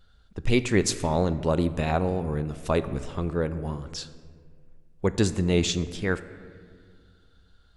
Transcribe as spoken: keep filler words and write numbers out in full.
The patriots fall in bloody battle or in the fight with hunger and want. What does the nation care for?